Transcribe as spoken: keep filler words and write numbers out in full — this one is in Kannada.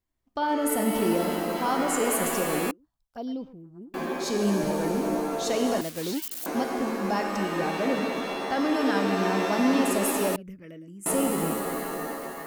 ಅಪಾರ ಸಂಖ್ಯೆಯ ಹಾವಸೆ ಸಸ್ಯಗಳು, ಕಲ್ಲುಹೂವು, ಶಿಲೀಂಧ್ರಗಳು, ಶೈವಲಗಳು ಮತ್ತು ಬ್ಯಾಕ್ಟೀರಿಯಾಗಳು ತಮಿಳುನಾಡಿನ ವನ್ಯ ಸಸ್ಯ ವಿಧಗಳಲ್ಲಿ ಸೇರಿವೆ.